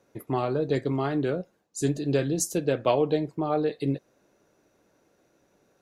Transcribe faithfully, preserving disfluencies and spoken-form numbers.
Denkmale der Gemeinde sind in der Liste der Baudenkmale in